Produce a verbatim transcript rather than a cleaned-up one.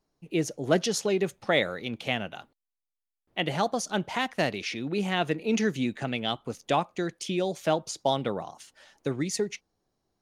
is legislative prayer in Canada. And to help us unpack that issue, we have an interview coming up with Doctor Teal Phelps Bondaroff, the research